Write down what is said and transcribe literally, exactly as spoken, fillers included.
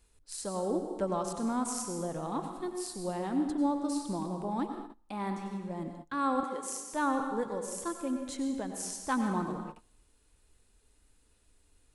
So the Velostomas slid off and swam toward the smaller boy, and he ran out his stout little sucking tube and stung him on the leg.